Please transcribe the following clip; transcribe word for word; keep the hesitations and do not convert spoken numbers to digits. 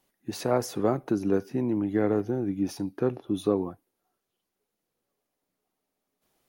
Yesɛa sebɛa n tezlatin yemgaraden deg yisental d uẓawan.